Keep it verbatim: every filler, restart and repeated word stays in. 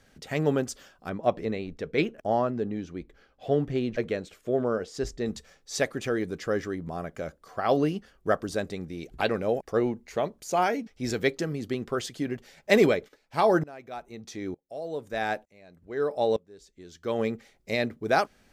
entanglements. I'm up in a debate on the Newsweek homepage against former Assistant Secretary of the Treasury Monica Crowley, representing the, I don't know, pro-Trump side. He's a victim. He's being persecuted. Anyway, Howard and I got into all of that and where all of this is going. And without